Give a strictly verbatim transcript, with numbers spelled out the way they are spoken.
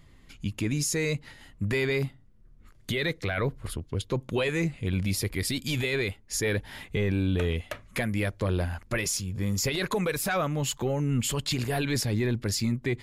y que dice debe, quiere, claro, por supuesto, puede, él dice que sí y debe ser el eh, candidato a la presidencia. Ayer conversábamos con Xóchitl Gálvez, ayer el presidente